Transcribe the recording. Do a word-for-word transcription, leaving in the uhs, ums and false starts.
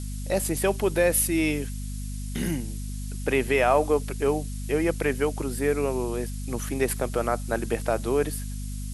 É assim, se eu pudesse prever algo, eu, eu, eu ia prever o Cruzeiro no fim desse campeonato na Libertadores.